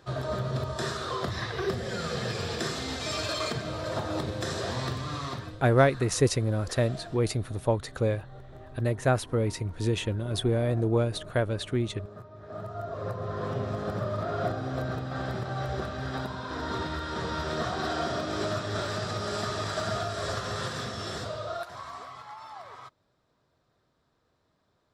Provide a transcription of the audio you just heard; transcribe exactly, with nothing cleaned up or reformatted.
Irately sitting in our tent, waiting for the fog to clear, an exasperating position as we are in the worst crevassed region.